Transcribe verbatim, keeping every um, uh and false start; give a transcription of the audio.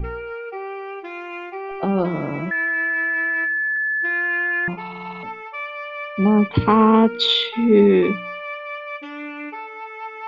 呃，那他去